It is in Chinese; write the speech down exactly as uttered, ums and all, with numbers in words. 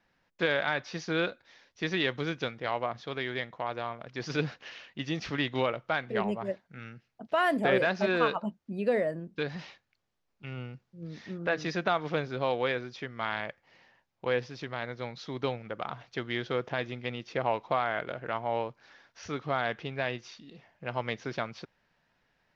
对，哎，其实其实也不是整条吧，说的有点夸张了，就是已经处理过了半条吧。对那个嗯，对，半条也但是太大了，一个人。对，嗯，嗯嗯但其实大部分时候我也是去买，我也是去买那种速冻的吧，就比如说他已经给你切好块了，然后四块拼在一起，然后每次想吃。